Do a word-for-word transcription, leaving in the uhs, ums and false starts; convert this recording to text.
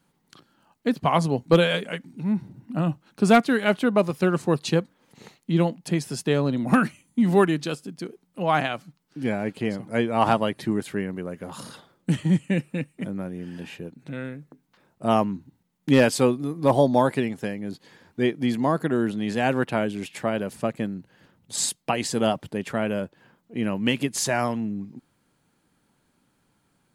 It's possible, but I, I, I don't know. Because after after about the third or fourth chip, you don't taste the stale anymore. You've already adjusted to it. Well, I have. Yeah, I can't. So. I, I'll have like two or three and be like, ugh. I'm not eating this shit. All right. Um, yeah, so the, the whole marketing thing is they these marketers and these advertisers try to fucking spice it up. They try to, you know, make it sound